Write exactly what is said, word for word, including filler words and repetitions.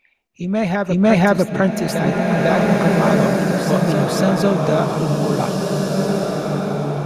He may have he may have apprenticed at Vincenzo da Umura.